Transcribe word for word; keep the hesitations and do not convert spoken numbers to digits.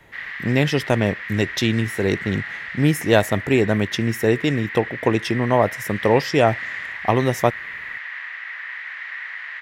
Nešto što me ne čini sretnim. Mislija sam prije da me čini sretnim i toliko količinu novaca sam trošija, ali onda shvatila